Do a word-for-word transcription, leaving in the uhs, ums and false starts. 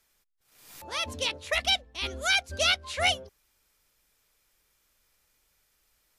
Let's get trickin' and let's get treat!